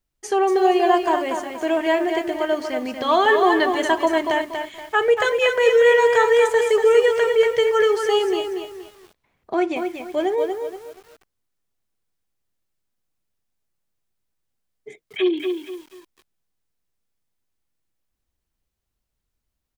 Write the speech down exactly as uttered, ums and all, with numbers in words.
Solo me dolió la cabeza, pero realmente tengo leucemia y todo el mundo empieza a comentar, a mí también me duele la cabeza, seguro yo también tengo leucemia. Oye, ¿podemos?